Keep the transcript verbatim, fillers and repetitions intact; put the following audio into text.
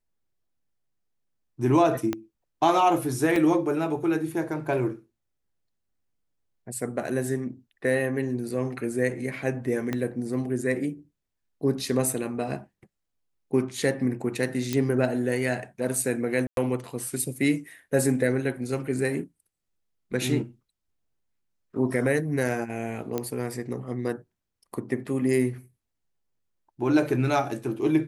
دلوقتي انا اعرف ازاي الوجبه اللي انا باكلها دي فيها كام كالوري؟ حسب بقى، لازم تعمل نظام غذائي، حد يعمل لك نظام غذائي، كوتش مثلا بقى، كوتشات من كوتشات الجيم بقى اللي هي دارسة المجال ده ومتخصصة فيه، لازم تعمل لك نظام غذائي. ماشي. امم وكمان آه، اللهم صل على سيدنا محمد، كنت بتقول ايه؟ بقول لك ان انا انت بتقول لي